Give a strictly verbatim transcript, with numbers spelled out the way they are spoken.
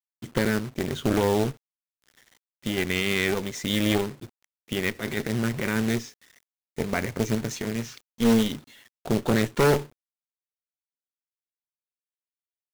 Instagram, tiene su logo, tiene domicilio, tiene paquetes más grandes en varias presentaciones, y con, con esto